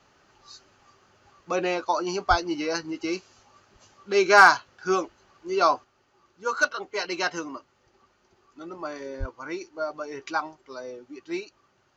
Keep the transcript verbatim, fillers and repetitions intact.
bên này có những bài như vậy như chí đi gà thường như dầu vô khất ăn pẹ đi gà thường nữa nó nó mày phải bởi lăng lại vị trí